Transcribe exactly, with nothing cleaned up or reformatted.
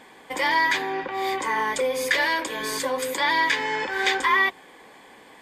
How this girl gets so fat.